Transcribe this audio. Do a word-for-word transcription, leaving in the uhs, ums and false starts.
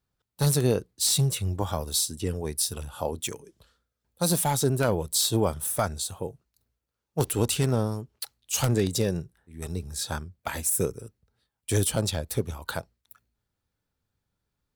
但这个心情不好的时间维持了好久，它是发生在我吃完饭的时候。我昨天呢穿着一件圆领衫，白色的，觉得穿起来特别好看。